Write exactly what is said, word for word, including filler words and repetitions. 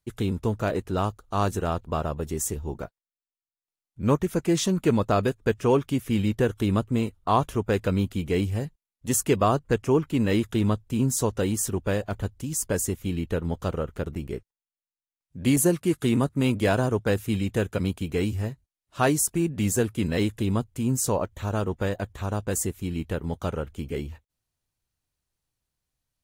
की कीमतों का इतलाक आज रात बारह बजे से होगा। नोटिफिकेशन के मुताबिक पेट्रोल की फी लीटर कीमत में आठ रुपये कमी की गई है, जिसके बाद पेट्रोल की नई कीमत तीन सौ तेईस रुपये अठतीस पैसे फी लीटर मुकर्रर कर दी गई। डीजल की कीमत में ग्यारह रुपये फी लीटर कमी की गई है। हाई स्पीड डीजल की नई कीमत तीन सौ अट्ठारह रुपये अट्ठारह पैसे फी लीटर मुकर्रर की गई है।